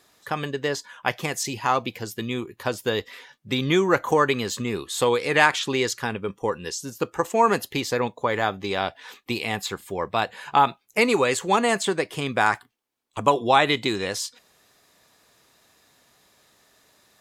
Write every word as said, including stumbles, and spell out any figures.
come into this. I can't see how, because the new because the the new recording is new, so it actually is kind of important. This is the performance piece I don't quite have the uh, the answer for, but um, anyways, one answer that came back about why to do this.